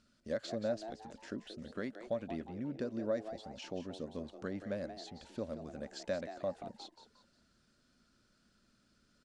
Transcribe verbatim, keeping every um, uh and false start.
The excellent aspect of the troops and the great quantity of new deadly rifles on the shoulders of those brave men seemed to fill him with an ecstatic confidence.